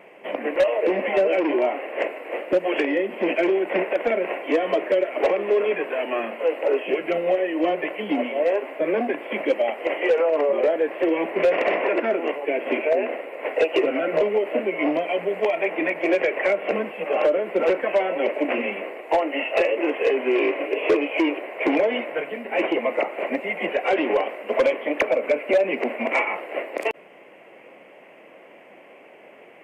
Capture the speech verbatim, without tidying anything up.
ƙungiyar arewa saboda yankin arewacin ƙasar ya makara a fannoni da dama wajen wayewa da ilimi sannan da ci gaba, lura da cewa kudancin ƙasar ga teku, sannan duk wasu muhimman abubuwa na gine-gine da kasuwanci da faransa ta kafa da kudu ne. Wai zargin da ake maka na fifita arewa da kudancin ƙasar gaskiya ne ko kuma a'a?